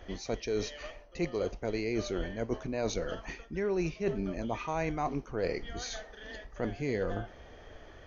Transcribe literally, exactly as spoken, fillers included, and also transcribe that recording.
such as Tiglath-Pileser and Nebuchadnezzar, nearly hidden in the high mountain crags. From here,